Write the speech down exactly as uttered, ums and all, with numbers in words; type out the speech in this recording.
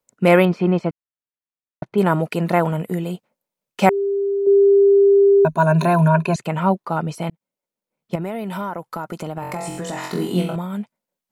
Maryn siniset tinamukin reunan yli, palan reunaan kesken haukkaamisen, ja Maryn haarukkaa pitelevä käsi pysähtyi ilmaan.